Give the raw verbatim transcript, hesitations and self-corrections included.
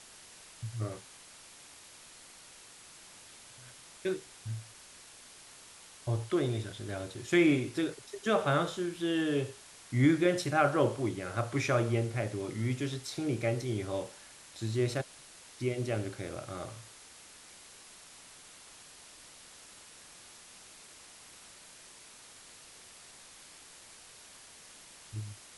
嗯，就哦，炖一个小时了解，所以这个就好像是不是鱼跟其他的肉不一样，它不需要腌太多，鱼就是清理干净以后直接下煎这样就可以了啊。嗯